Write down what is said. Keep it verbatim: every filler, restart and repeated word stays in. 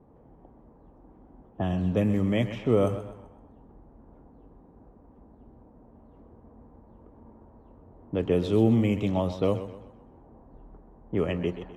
And then you make sure that your Zoom meeting also, you end it.